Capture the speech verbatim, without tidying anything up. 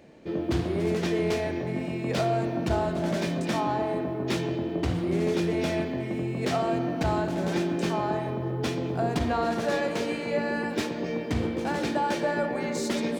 Another year, another wish to